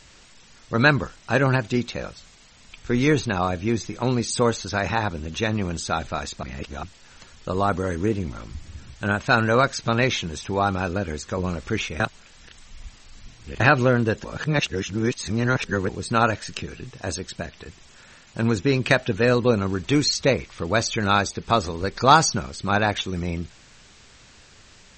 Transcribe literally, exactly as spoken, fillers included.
Remember, I don't have details. For years now, I've used the only sources I have in the genuine sci-fi spy, the library reading room, and I found no explanation as to why my letters go unappreciated. I have learned that it was not executed, as expected, and was being kept available in a reduced state for Western eyes to puzzle that Glasnost might actually mean